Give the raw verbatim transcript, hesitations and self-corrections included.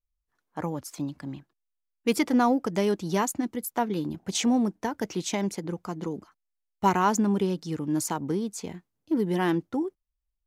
родственниками. Ведь эта наука дает ясное представление, почему мы так отличаемся друг от друга. По-разному реагируем на события и выбираем ту